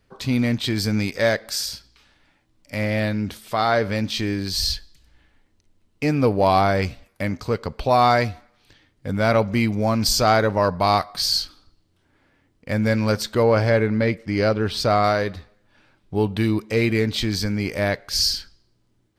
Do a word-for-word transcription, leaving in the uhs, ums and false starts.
fourteen inches in the X and five inches in the Y, and click apply, and that'll be one side of our box. And then let's go ahead and make the other side. We'll do eight inches in the X